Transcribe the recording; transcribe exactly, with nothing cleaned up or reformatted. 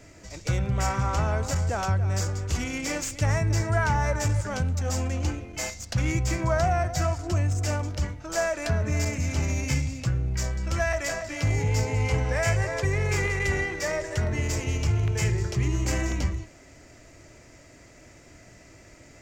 And in my hours of darkness, she is standing right in front of me, speaking words of wisdom. Let it be, let it be, let it be, let it be, let it be.